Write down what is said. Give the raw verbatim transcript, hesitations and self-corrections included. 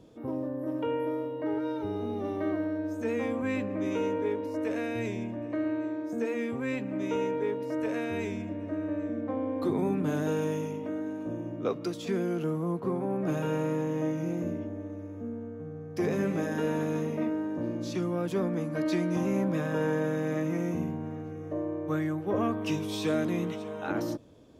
Stay with me, baby, stay. Stay with me, baby, stay. 꿈에 럽도 주로 꿈에 뜸에 쉬워져 민가증임에 Where your world keeps shining I